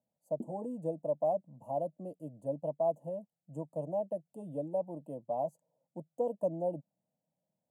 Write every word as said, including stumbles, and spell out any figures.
सथोड़ी जलप्रपात भारत में एक जलप्रपात है जो कर्नाटक के यल्लापुर के पास उत्तर कन्नड़